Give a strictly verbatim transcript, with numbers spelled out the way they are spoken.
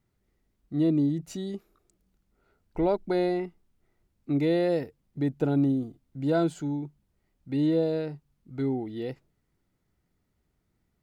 Nyeniti klokpe ngeye betrani biansu beye bewoye.